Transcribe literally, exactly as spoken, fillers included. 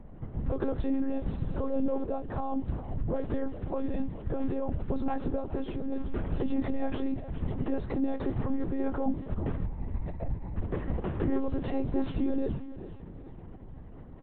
Look it up, seen internet, go to nova dot com, right there, plug it in, done deal. What's nice about this unit is you can actually disconnect it from your vehicle. You're able to take this unit